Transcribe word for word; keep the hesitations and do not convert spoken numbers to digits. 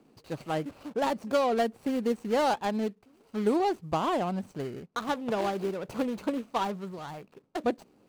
It's just like, let's go, let's see this year, and it flew us by, honestly. I have no idea what twenty twenty-five was like. But